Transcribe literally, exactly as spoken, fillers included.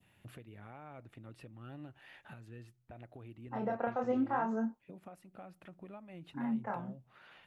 um feriado, final de semana, às vezes tá na correria, não Aí dá dá pra tempo fazer de em ir. casa. Eu faço em casa tranquilamente, Ah, né? então. Então,